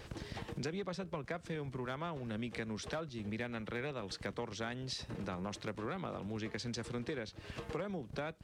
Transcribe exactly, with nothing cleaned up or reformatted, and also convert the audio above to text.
Ens havia passat pel cap fer un programa una mica nostàlgic, mirant enrere dels catorze anys del nostre programa, del Música Sense Fronteres, però hem optat